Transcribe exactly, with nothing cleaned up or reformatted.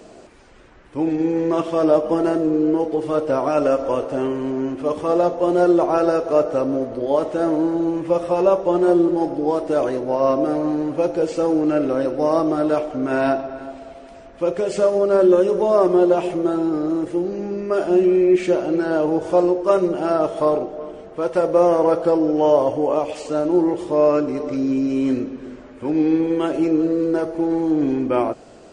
ثم خلقنا النطفة علقة فخلقنا العلقة مضغة فخلقنا المضغة عظاما فكسونا العظام لحما فكسونا العظام لحما ثم أنشأناه خلقا آخر فتبارك الله أحسن الخالقين ثم إنكم بعد